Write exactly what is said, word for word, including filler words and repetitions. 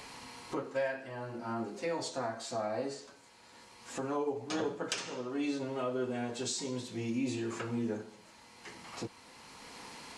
put that in on the tailstock size for no real particular reason other than it just seems to be easier for me to, to